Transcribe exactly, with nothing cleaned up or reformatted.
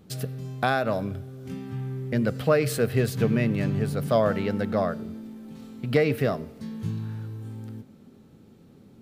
Adam in the place of his dominion, his authority in the garden. He gave him